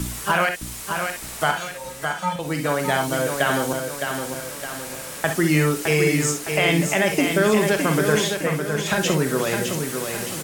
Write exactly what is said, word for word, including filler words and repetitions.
How do I, how do I, probably going down the, down the road, down the road, down the road. And for you is, and, and I think they're a little different, but they're, but they're potentially related.